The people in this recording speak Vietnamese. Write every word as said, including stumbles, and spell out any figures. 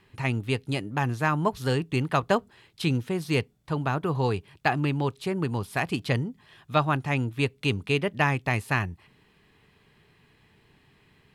thành việc nhận bàn giao mốc giới tuyến cao tốc, trình phê duyệt, thông báo thu hồi tại mười một trên mười một xã thị trấn và hoàn thành việc kiểm kê đất đai tài sản